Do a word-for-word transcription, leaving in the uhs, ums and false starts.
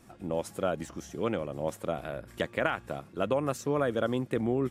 nostra discussione o alla nostra eh, chiacchierata. La donna sola è veramente molto